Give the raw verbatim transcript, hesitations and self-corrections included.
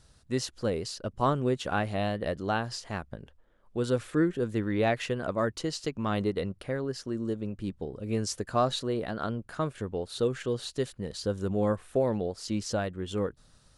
This place, upon which I had at last happened, was a fruit of the reaction of artistic-minded and carelessly living people against the costly and uncomfortable social stiffness of the more formal seaside resort.